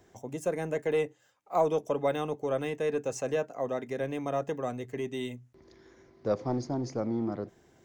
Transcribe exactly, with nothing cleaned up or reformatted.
خوږي څرګنده کړې او د قربانیانو کورنۍ ته یې د تسلیت او ډاډګیرنې مراتب وړاندې کړي دي. د افغانستان اسلامي امارت